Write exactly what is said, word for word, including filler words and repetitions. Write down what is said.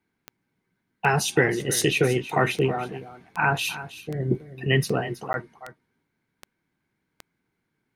Ashburn is situated partially on the Ashburn Peninsula in part.